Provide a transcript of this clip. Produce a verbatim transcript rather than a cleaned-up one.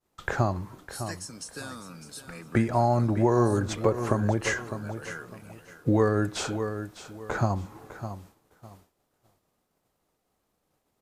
come, come, Sticks and stones beyond words, but from which, from which words, words come, come.